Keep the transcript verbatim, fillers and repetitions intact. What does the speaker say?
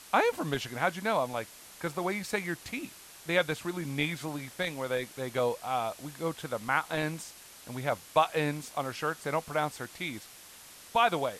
I am from Michigan. How'd you know? I'm like, because the way you say your T. They have this really nasally thing where they, they go, uh, we go to the mountains and we have buttons on our shirts. They don't pronounce their T's. By the way,